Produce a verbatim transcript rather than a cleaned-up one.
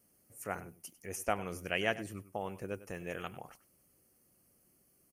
infranti restavano sdraiati sul ponte ad attendere la morte.